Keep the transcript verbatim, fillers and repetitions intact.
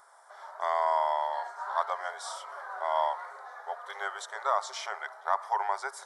ადამიანის მოყდინებისკენ და ასე შემდეგ. რა ფორმაზეც